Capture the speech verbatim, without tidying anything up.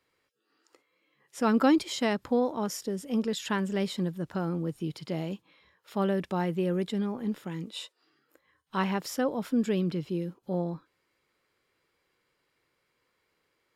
So I'm going to share Paul Auster's English translation of the poem with you today, followed by the original in French. I have so often dreamed of you, or